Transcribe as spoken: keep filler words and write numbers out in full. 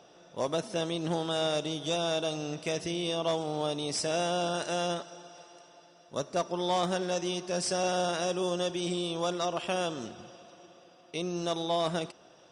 وبث منهما رجالا كثيرا ونساء واتقوا الله الذي تساءلون به والأرحام إن الله